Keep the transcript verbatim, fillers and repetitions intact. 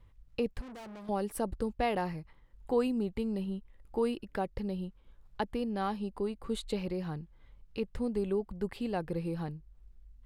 ਇੱਥੋਂ ਦਾ ਮਾਹੌਲ ਸਭ ਤੋਂ ਭੈੜਾ ਹੈ। ਕੋਈ ਮੀਟਿੰਗ ਨਹੀਂ, ਕੋਈ ਇਕੱਠ ਨਹੀਂ ਅਤੇ ਨਾ ਹੀ ਕੋਈ ਖੁਸ਼ ਚਿਹਰੇ ਹਨ। ਇੱਥੋਂ ਦੇ ਲੋਕ ਦੁਖੀ ਲੱਗ ਰਹੇ ਹਨ।